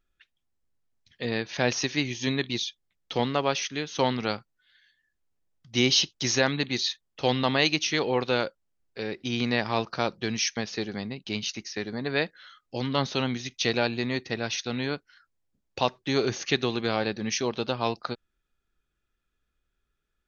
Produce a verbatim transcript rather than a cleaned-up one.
e, felsefi hüzünlü bir tonla başlıyor. Sonra değişik gizemli bir tonlamaya geçiyor. Orada e, iğne halka dönüşme serüveni, gençlik serüveni ve ondan sonra müzik celalleniyor, telaşlanıyor, patlıyor, öfke dolu bir hale dönüşüyor. Orada da halkı